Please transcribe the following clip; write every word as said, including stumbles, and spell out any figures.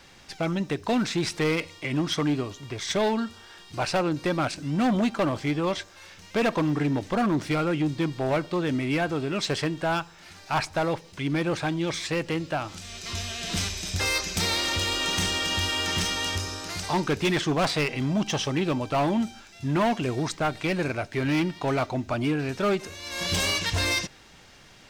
Principalmente consiste en un sonido de soul basado en temas no muy conocidos, pero con un ritmo pronunciado y un tempo alto de mediados de los sesenta hasta los primeros años setenta. Aunque tiene su base en mucho sonido Motown, no le gusta que le relacionen con la compañía de Detroit.